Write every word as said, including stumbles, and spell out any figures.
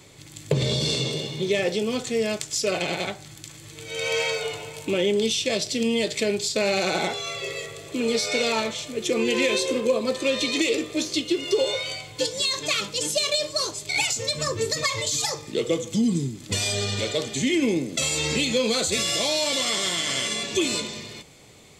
Я одинокая овца, моим несчастьем нет конца. Мне страшно, темный лес кругом. Откройте дверь, пустите в дом. Ты не овца, ты серый волк, страшный волк, зубами щелк. Я как дуну, я как двину, мигом вас из дома. Вы...